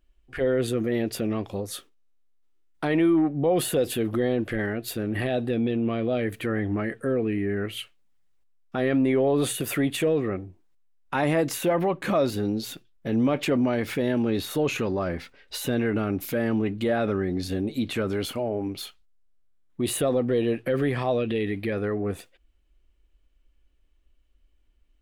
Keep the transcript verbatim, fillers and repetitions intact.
pairs of aunts and uncles. I knew both sets of grandparents and had them in my life during my early years. I am the oldest of three children. I had several cousins, and much of my family's social life centered on family gatherings in each other's homes. We celebrated every holiday together with